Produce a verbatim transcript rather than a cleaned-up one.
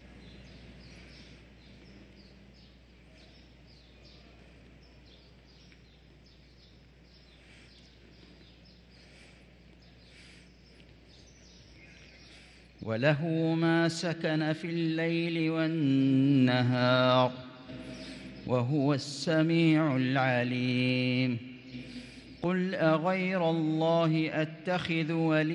وله ما سكن في الليل والنهار وهو السميع العليم. قل أغير الله أتخذ وليا